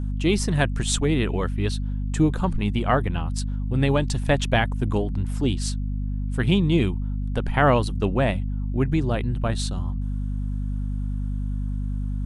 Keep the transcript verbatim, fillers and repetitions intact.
Jason had persuaded Orpheus to accompany the Argonauts when they went to fetch back the Golden Fleece, for he knew that the perils of the way would be lightened by song.